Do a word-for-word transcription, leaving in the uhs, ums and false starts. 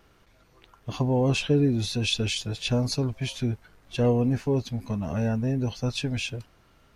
آخه باباش خیلی دوستش داشته. چند سال پیش تو جوانی فوت میکنه. آینده این دختر چی میشه؟